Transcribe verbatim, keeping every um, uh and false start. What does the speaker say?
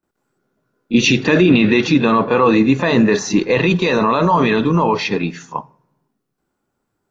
I cittadini decidono però di difendersi e richiedono la nomina di un nuovo sceriffo.